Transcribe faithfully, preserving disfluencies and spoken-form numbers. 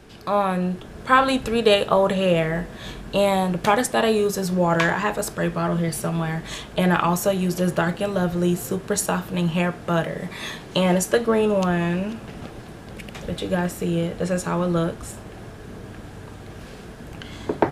on probably three day old hair. And the products that I use is water. I have a spray bottle here somewhere. And I also use this Dark and Lovely Super Softening Hair Butter. And it's the green one. Let you guys see it. This is how it looks.